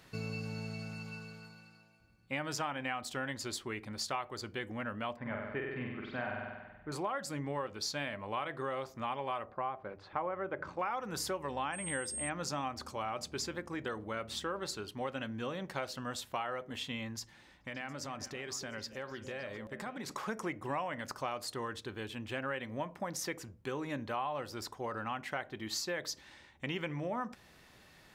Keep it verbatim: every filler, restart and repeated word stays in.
Amazon announced earnings this week, and the stock was a big winner, melting up fifteen percent. It was largely more of the same. A lot of growth, not a lot of profits. However, the cloud and the silver lining here is Amazon's cloud, specifically their web services. More than a million customers fire up machines in Amazon's data centers every day. The company is quickly growing its cloud storage division, generating one point six billion dollars this quarter and on track to do six, and even more